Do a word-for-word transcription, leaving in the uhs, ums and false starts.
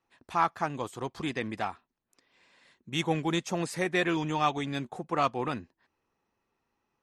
파악한 것으로 풀이됩니다. 미 공군이 총 세 대를 운용하고 있는 코브라볼은